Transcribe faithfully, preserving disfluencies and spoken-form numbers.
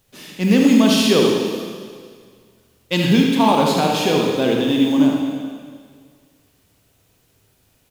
And then we must show it. And who taught us how to show it better than anyone else?